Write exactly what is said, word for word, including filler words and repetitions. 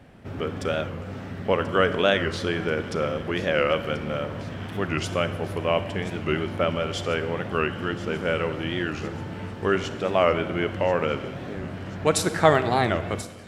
But uh, what a great legacy that uh, we have, and uh, we're just thankful for the opportunity to be with Palmetto State. What a great group they've had over the years, and we're just delighted to be a part of it. What's the current lineup? What's